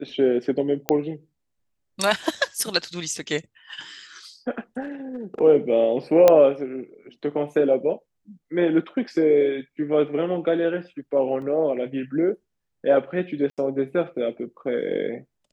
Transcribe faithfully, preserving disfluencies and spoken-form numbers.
Je- c'est ton même projet. Ouais, sur la to-do list, ok. Ouais, ben, en soi, c'est- je te conseille là-bas. Mais le truc, c'est, tu vas vraiment galérer si tu pars au nord, à la ville bleue, et après tu descends au désert, c'est à peu près.